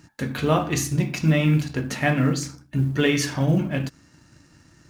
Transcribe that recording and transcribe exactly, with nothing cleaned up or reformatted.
The club is nicknamed the Tanners and plays home at